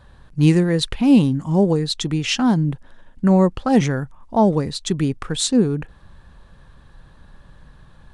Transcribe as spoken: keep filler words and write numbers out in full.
Neither is pain always to be shunned, nor pleasure always to be pursued.